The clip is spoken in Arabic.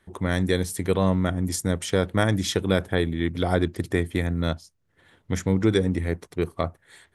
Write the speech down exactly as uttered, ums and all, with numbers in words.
ما عندي انستغرام، ما عندي سناب شات، ما عندي الشغلات هاي اللي بالعادة بتلتهي فيها الناس. مش موجودة عندي هاي التطبيقات.